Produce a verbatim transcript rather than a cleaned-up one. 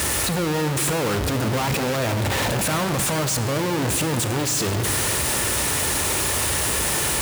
Stephen rode forward through the blackened land and found the forest burning and the fields wasted.